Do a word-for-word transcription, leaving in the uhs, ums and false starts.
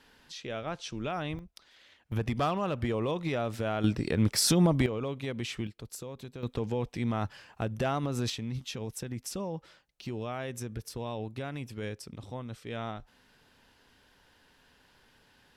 שיערת שוליים, ודיברנו על הביולוגיה ועל מקסום הביולוגיה בשביל תוצאות יותר טובות עם האדם הזה שניטשה רוצה ליצור, כי הוא ראה את זה בצורה אורגנית בעצם, נכון? לפי ה...